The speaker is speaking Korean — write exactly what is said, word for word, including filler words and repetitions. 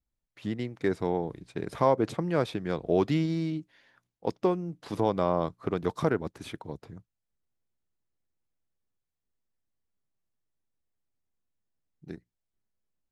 비님께서 이제 사업에 참여하시면 어디 어떤 부서나 그런 역할을 맡으실 것 같아요? 네.